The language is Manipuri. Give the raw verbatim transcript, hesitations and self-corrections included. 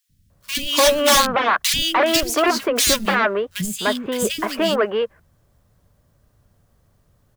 ꯍꯣꯏ ꯏꯌꯥꯝꯕ, ꯑꯩ ꯕ꯭ꯂꯨꯁꯤꯡꯁꯨ ꯄꯥꯝꯃꯤ, ꯃꯁꯤ ꯑꯁꯦꯡꯕꯒꯤ